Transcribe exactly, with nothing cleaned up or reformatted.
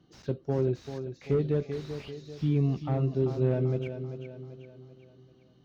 The police cadet him under the mattress.